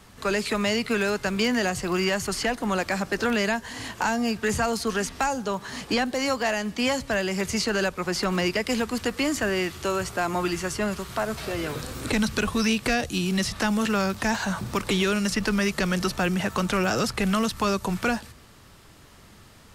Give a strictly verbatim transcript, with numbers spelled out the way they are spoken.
Colegio Médico y luego también de la Seguridad Social, como la Caja Petrolera, han expresado su respaldo y han pedido garantías para el ejercicio de la profesión médica. ¿Qué es lo que usted piensa de toda esta movilización, estos paros que hay ahora? Que nos perjudica y necesitamos la caja, porque yo necesito medicamentos para mi hija controlados que no los puedo comprar.